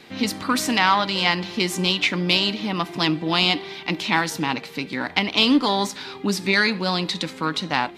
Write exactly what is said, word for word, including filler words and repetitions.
His personality and his nature made him a flamboyant and charismatic figure, and Engels was very willing to defer to that.